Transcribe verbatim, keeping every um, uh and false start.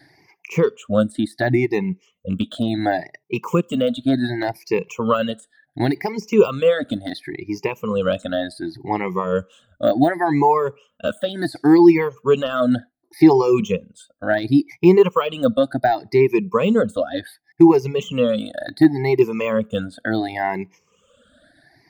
church once he studied and, and became uh, equipped and educated enough to, to run it. When it comes to American history, he's definitely recognized as one of our uh, one of our more uh, famous, earlier, renowned theologians. Right? He he ended up writing a book about David Brainerd's life, who was a missionary uh, to the Native Americans early on.